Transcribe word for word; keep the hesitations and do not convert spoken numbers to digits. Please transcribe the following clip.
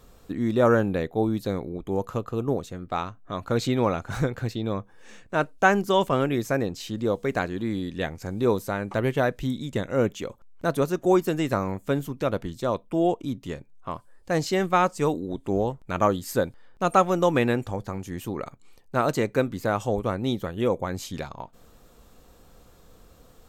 预料任垒郭玉正五夺科科诺先发，啊，科西诺啦，科西诺。那单周防御率 三点七六， 被打击率 两成六三， W H I P 一点二九。那主要是郭玉正这场分数掉的比较多一点，啊，但先发只有五夺拿到一胜，那大部分都没能投长局数啦。那而且跟比赛后段逆转也有关系啦哦。